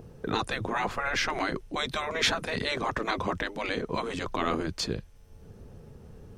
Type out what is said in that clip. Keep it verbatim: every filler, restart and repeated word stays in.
রাতে ঘোরাফেরার সময় ওই তরুণীর সাথে এই ঘটনা ঘটে বলে অভিযোগ করা হয়েছে।